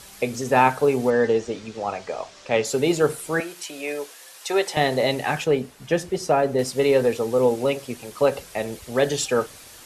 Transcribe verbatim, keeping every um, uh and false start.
exactly where it is that you want to go. Okay, so these are free to you to attend, and actually just beside this video there's a little link you can click and register